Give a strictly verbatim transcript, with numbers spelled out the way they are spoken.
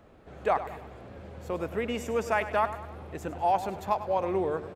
duck. So the three D Suicide Duck is an awesome topwater lure.